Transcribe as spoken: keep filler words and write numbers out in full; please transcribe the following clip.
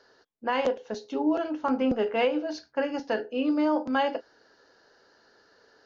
Nei it ferstjoeren fan dyn gegevens kriegst in e-mail mei it